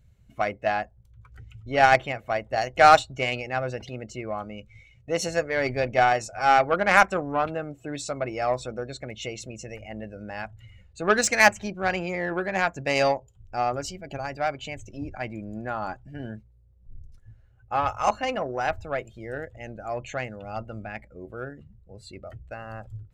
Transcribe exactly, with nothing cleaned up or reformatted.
fight that. Yeah, I can't fight that. Gosh dang it. Now there's a team of two on me. This isn't very good, guys. Uh, we're going to have to run them through somebody else, or they're just going to chase me to the end of the map. So we're just going to have to keep running here. We're going to have to bail. Uh, let's see if I can. I, do I have a chance to eat? I do not. Hmm. Uh, I'll hang a left right here, and I'll try and rod them back over. We'll see about that.